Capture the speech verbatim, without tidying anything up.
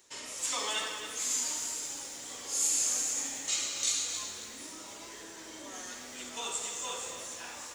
Keep close, keep close.